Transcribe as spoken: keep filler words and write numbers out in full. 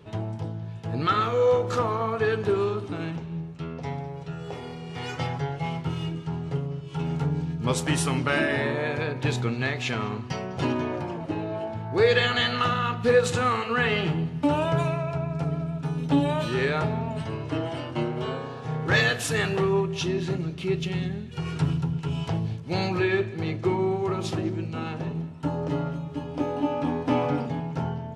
and my old car didn't do a thing. Must be some bad disconnection way down in my piston ring. Yeah, rats and roaches in the kitchen won't let me go to sleep at night.